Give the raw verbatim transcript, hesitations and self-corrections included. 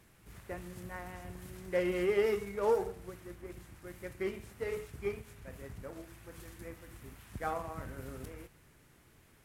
And they over the river to beat the sheep, but it's over the river to Charlie.